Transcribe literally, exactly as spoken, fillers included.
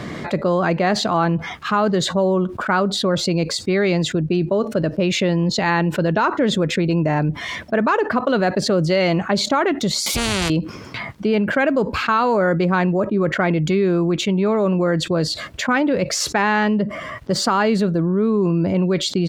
practical, I guess, on how this whole crowdsourcing experience would be both for the patients and for the doctors who are treating them. But about a couple of episodes in, I started to see the incredible power behind what you were trying to do, which in your own words was trying to expand the size of the room in which these